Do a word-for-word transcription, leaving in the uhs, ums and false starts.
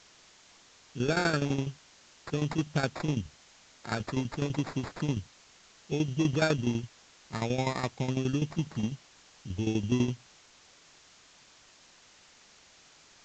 láàrin twenty thirteen àti twenty sixteen ó gbé jáde àwọn akọrin olókìkí Gòbé.